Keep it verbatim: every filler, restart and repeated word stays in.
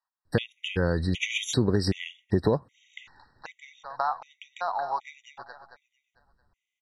Euh, au Brésil. Et toi? Bah, on